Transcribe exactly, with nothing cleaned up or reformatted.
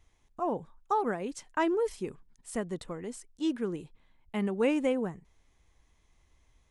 "Oh, all right, I'm with you," said the Tortoise eagerly, and away they went.